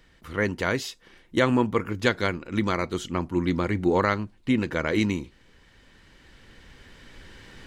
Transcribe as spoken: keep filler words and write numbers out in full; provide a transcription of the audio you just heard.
franchise yang memperkerjakan lima ratus enam puluh lima ribu orang di negara ini.